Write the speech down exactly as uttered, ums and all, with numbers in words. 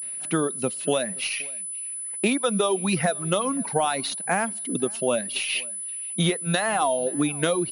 after the flesh. Even though we have known Christ after the flesh, yet now we know